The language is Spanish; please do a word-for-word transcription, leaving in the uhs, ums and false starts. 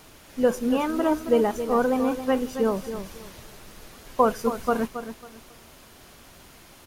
Los miembros de las órdenes religiosas, por sus correspondientes